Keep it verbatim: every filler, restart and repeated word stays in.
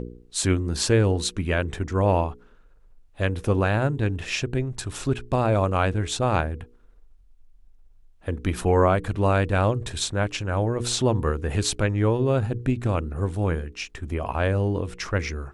Soon the sails began to draw, and the land and shipping to flit by on either side. And before I could lie down to snatch an hour of slumber, the Hispaniola had begun her voyage to the Isle of Treasure.